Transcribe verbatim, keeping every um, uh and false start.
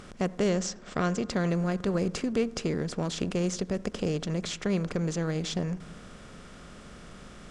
At this, Phronsie turned and wiped away two big tears while she gazed up at the cage in extreme commiseration.